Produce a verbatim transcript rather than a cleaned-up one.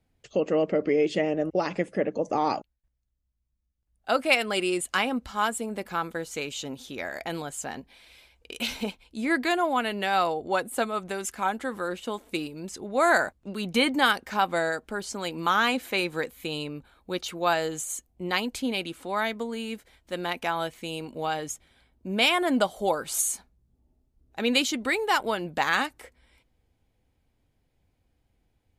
cultural appropriation and lack of critical thought. Okay, and ladies, I am pausing the conversation here. And listen, you're going to want to know what some of those controversial themes were. We did not cover, personally, my favorite theme, which was nineteen eighty-four, I believe. The Met Gala theme was Man and the Horse. I mean, they should bring that one back.